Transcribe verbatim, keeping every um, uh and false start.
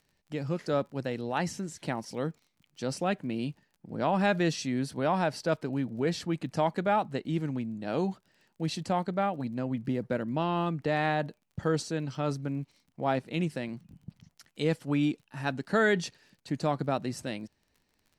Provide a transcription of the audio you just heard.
get hooked up with a licensed counselor, just like me. We all have issues. We all have stuff that we wish we could talk about that even we know we should talk about. We know we'd be a better mom, dad, person, husband, wife, anything, if we had the courage to talk about these things.